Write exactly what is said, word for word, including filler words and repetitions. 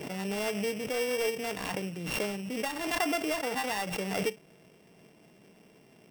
nagbibigay rate ng R and D. Then, hindi dahil nakabati ako sa radyo,